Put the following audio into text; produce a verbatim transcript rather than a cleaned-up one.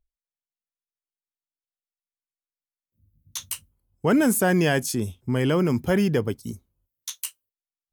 Wannan saniya ce mai launin fari da baƙi.